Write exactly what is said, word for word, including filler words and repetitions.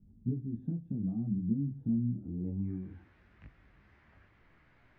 Je suis such a large dim sum menu.